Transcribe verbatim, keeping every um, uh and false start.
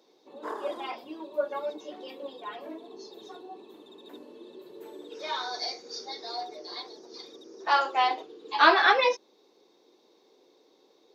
That you were going to give me diamonds or something? Yeah, if you spend all your diamonds. Oh, okay. I'm, I'm gonna